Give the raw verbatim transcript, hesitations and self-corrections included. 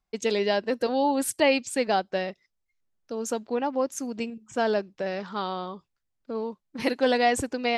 चले जाते हैं, तो वो उस टाइप से गाता है। तो सबको ना बहुत सूदिंग सा लगता है, हाँ। तो मेरे को लगा ऐसे तुम्हें